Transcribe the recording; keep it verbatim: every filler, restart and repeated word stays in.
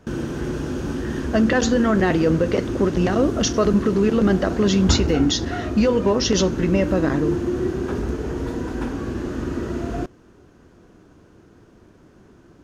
En cas de no anar-hi amb aquest cordial, es poden produir lamentables incidents, i el gos és el primer a pagar-ho.